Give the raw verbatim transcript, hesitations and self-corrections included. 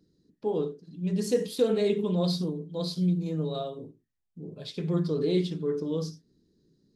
Pô, me decepcionei com o nosso, nosso menino lá, o, o- acho que é Bortolete, Bortoloso.